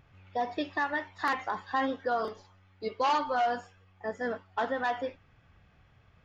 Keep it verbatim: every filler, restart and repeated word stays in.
There are two common types of handguns: revolvers and semi-automatic.